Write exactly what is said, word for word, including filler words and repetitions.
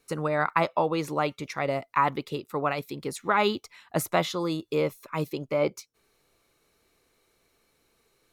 and where I always like to try to advocate for what I think is right, especially if I think that